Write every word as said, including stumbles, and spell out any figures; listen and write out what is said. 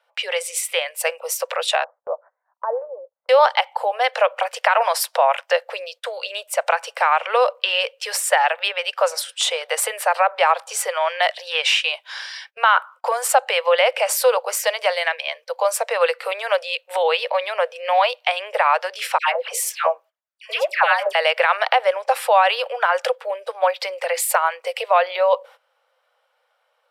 più resistenza in questo processo. All'inizio è come pr- praticare uno sport, quindi tu inizi a praticarlo e ti osservi e vedi cosa succede, senza arrabbiarti se non riesci, ma consapevole che è solo questione di allenamento, consapevole che ognuno di voi, ognuno di noi è in grado di fare questo. Nel canale Telegram è venuta fuori un altro punto molto interessante che voglio